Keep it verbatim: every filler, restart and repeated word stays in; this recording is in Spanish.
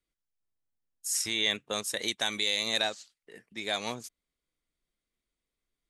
Sí, entonces, y también era, eh, digamos,